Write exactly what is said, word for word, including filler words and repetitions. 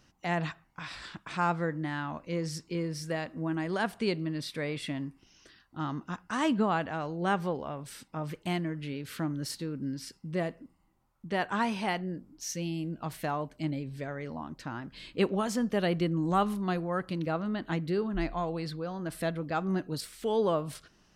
at Harvard now is is that when I left the administration, um, I, I got a level of of energy from the students that that I hadn't seen or felt in a very long time. It wasn't that I didn't love my work in government. I do, and I always will. And the federal government was full of